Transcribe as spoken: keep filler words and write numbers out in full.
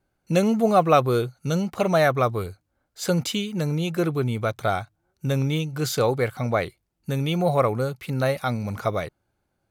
नों बुङाब्लाबो नों फोरमायाब्लाबो सोंथि नोंनि गोर्बोनि बाथ्रा नोंनि गोसोआव बेरखांबाय नोंनि महरावनो फिननाय आं मोनखाबाय